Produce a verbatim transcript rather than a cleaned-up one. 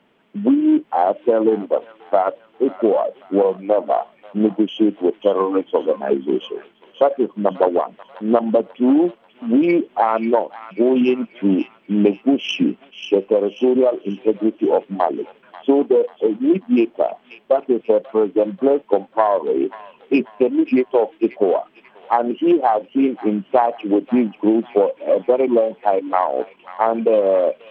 We are telling the that ECOWAS will never negotiate with terrorist organizations. That is number one. Number two, we are not going to negotiate the territorial integrity of Mali. So the mediator, that is uh, President Blaise Compaoré, is the mediator of ECOWAS. And he has been in touch with this group for a very long time now. And uh,